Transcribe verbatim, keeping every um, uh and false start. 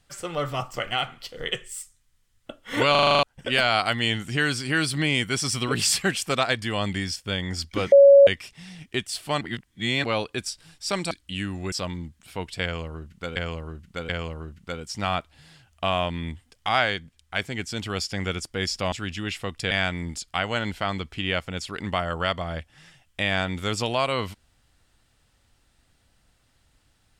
Similar thoughts right now. I'm curious. Well, yeah, I mean, here's here's me. This is the research that I do on these things, but like, it's fun. Well, it's sometimes you with some folktale or that or that or that it's not. Um, I I think it's interesting that it's based on Jewish folktale, and I went and found the P D F, and it's written by a rabbi, and there's a lot of